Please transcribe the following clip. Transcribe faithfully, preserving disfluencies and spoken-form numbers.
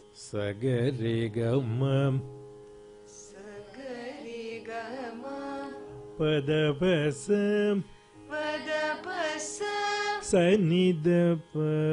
சகரி கம சகரி கம பதபச பதபச சனிதப